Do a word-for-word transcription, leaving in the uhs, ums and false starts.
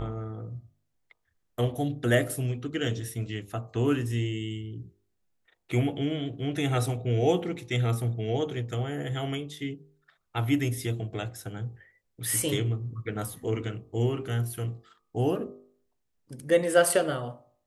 é um complexo muito grande, assim, de fatores e que um, um, um tem relação com o outro, que tem relação com o outro, então é realmente a vida em si é complexa, né? O sistema Sim. organa- organ, orgacion- or, Organizacional.